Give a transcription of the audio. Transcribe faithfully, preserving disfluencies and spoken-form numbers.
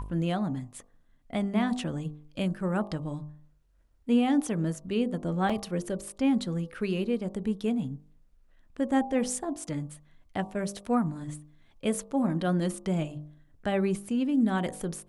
from the elements, and naturally incorruptible? The answer must be that the lights were substantially created at the beginning, but that their substance, at first formless, is formed on this day by receiving not its substantial